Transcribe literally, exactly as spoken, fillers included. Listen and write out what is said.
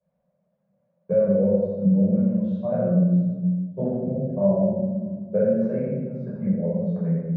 There was a moment of silence so profound that it saved the city water state.